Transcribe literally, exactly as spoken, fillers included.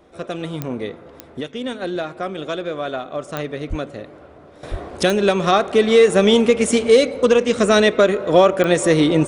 ख़त्म नहीं होंगे। यकीनन अल्लाह कामिल ग़लबे वाला और साहिब हिकमत है। चंद लम्हात के लिए ज़मीन के किसी एक कुदरती ख़ज़ाने पर गौर करने से ही